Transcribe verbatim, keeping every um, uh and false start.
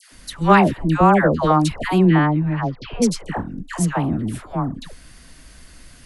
His wife and daughter belong to any man who has taste to them, as I am informed.